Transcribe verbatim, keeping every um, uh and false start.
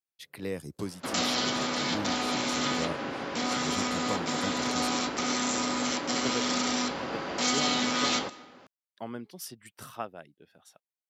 clair et positif. En même temps, c'est du travail de faire ça.